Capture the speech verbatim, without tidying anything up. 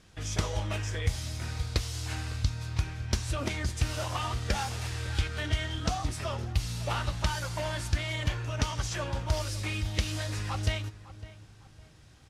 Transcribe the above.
Show them a trick. So here's to the hog driver, keeping it low and slow. While the fighter for a spin and put on a show. Gonna speed demons, I'll take